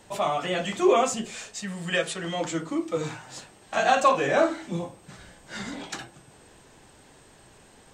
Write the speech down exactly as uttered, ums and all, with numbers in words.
Enfin, rien du tout, hein, si, si vous voulez absolument que je coupe. Euh, attendez, hein. Bon.